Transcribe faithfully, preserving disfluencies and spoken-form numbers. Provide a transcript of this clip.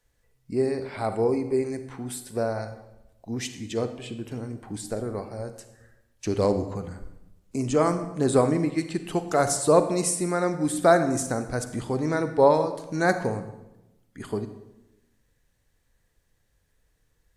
یه هوایی بین پوست و گوشت ایجاد بشه، بتونن این پوست رو راحت جدا بکنن. اینجا هم نظامی میگه که تو قصاب نیستی، منم گوسفند نیستم، پس بی خودی منو باد نکن. بی خودی